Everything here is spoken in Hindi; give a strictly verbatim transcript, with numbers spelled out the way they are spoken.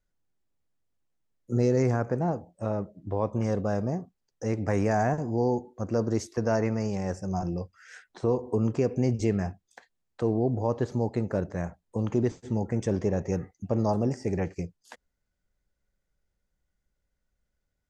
मेरे यहाँ पे ना अ, बहुत नियर बाय में एक भैया है, वो मतलब रिश्तेदारी में ही है ऐसे मान लो। तो उनकी अपनी जिम है। तो वो बहुत स्मोकिंग करते हैं। उनकी भी स्मोकिंग चलती रहती है, पर नॉर्मली सिगरेट की।